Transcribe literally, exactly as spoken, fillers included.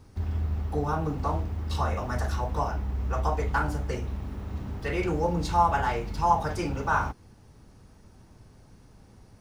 กูว่ามึงต้องถอยออกมาจากเขาก่อนแล้วก็ไปตั้งสติจะได้รู้ว่ามึงชอบอะไรชอบเขาจริงหรือเปล่า